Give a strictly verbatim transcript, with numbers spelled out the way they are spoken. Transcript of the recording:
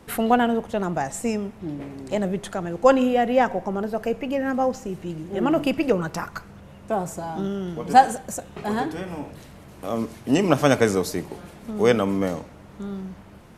Fungwana anaweza kukuta namba ya simu, mm. yana vitu kama hivyo. Kwa ni hiari yako kama unaweza kaipiga ile namba au usipige. Mm. Maana ukipiga unataka. Sasa. Mm. Sasa uh -huh. um, nyinyi mnafanya kazi za usiku. Mm. Wewe na mmeo. Mm.